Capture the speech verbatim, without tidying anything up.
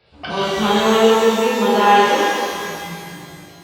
और खाने वालों को भी मज़ा आएगा।